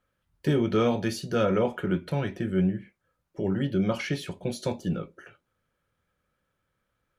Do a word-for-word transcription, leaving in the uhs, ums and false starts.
Théodore décida alors que le temps était venu pour lui de marcher sur Constantinople.